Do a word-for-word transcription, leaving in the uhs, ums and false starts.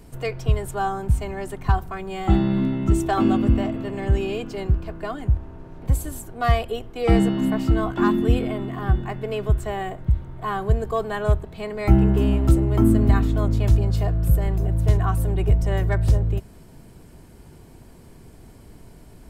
thirteen as well in Santa Rosa, California, and just fell in love with it at an early age and kept going. This is my eighth year as a professional athlete, and um, I've been able to uh, win the gold medal at the Pan American Games and win some national championships, and it's been awesome to get to represent the